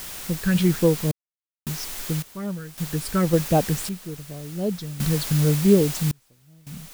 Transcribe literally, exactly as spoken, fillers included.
The country folk from farmers have discovered that the secret of our legend has been revealed to Miscellany.